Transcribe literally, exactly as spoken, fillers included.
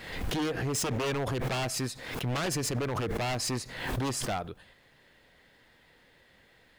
que receberam repasses, que mais receberam repasses do Estado.